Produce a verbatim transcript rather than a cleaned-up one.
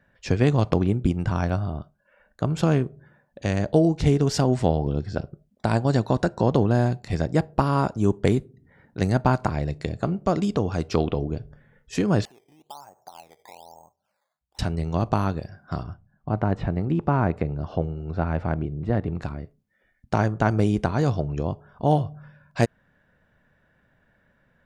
除非個導演變態啦嚇。咁所以誒、呃、OK 都收貨噶啦，其實。但係我就覺得嗰度呢，其實一巴要比另一巴大力嘅。咁不過呢度係做到嘅，孫慧雪呢巴係大力過陳瑩嗰一巴嘅嚇。哇！但係陳瑩呢巴係勁啊，紅晒塊面，唔知係點解。但係但係未打又紅咗，哦。